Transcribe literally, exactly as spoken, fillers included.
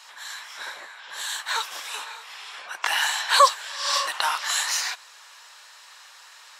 Help me. But then, Help. in the darkness,